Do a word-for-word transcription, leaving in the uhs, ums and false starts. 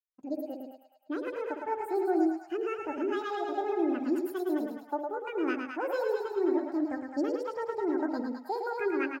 内閣北東部西方にカンナと考えられる建物群が建築されており、北方カンナは東西に建物ろっけんと南北東建物ごけん、西方カンナは